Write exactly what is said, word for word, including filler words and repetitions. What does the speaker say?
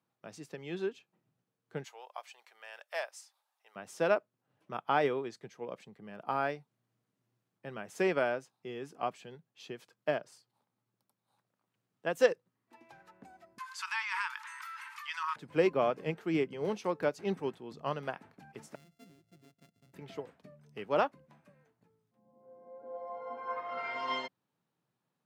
my system usage, Control Option Command S. In my setup, my I O is Control Option Command I, and my Save As is Option Shift S. That's it. So there you have it. You know how to play God and create your own shortcuts in Pro Tools on a Mac. It's nothing short. Et voilà.